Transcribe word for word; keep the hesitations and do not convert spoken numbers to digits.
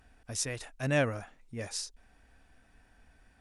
I said, "An error, yes."